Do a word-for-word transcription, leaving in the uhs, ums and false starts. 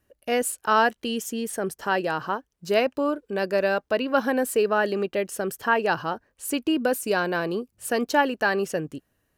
एस्.आर्.टी.सी. संस्थायाः जयपुर नगर परिवहन सेवा लिमिटेड् संस्थायाः सिटी बस् यानानि सञ्चालितानि सन्ति।